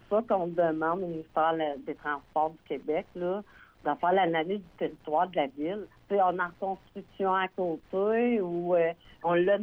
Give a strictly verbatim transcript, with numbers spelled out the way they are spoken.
ça qu'on demande au ministère des Transports du Québec, là, de faire l'analyse du territoire de la ville. T'sais, on est en construction à côté ou euh, on l'a